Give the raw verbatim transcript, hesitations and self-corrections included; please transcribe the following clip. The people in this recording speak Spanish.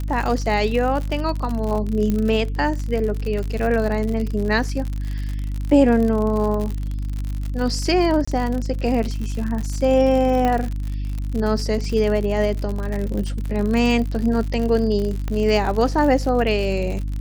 O sea, yo tengo como mis metas de lo que yo quiero lograr en el gimnasio, pero no, no sé, o sea, no sé qué ejercicios hacer, no sé si debería de tomar algún suplemento, no tengo ni, ni idea. ¿Vos sabés sobre